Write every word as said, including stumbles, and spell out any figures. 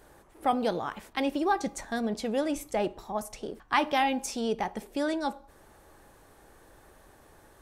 from your life. And if you are determined to really stay positive, I guarantee you that the feeling of